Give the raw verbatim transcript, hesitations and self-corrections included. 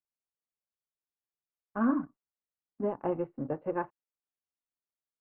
아 네 알겠습니다. 제가